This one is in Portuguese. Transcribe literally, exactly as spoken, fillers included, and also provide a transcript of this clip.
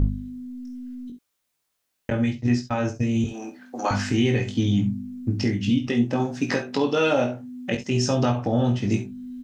Geralmente eles fazem uma feira que interdita, então fica toda a extensão da ponte ali